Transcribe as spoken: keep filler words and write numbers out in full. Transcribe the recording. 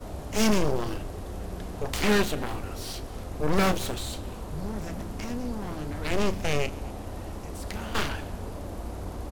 anyone who cares about us, who loves us more than anyone or anything.